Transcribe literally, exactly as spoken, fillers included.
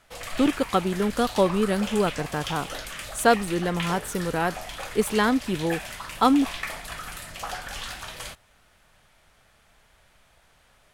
ترک قبیلوں کا قومی رنگ ہوا کرتا تھا سبز لمحات سے مراد اسلام کی وہ امن